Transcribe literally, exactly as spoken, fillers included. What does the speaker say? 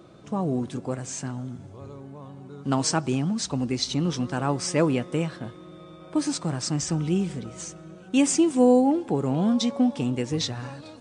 a outro coração. Não sabemos como o destino juntará o céu e a terra, pois os corações são livres e assim voam por onde e com quem desejar.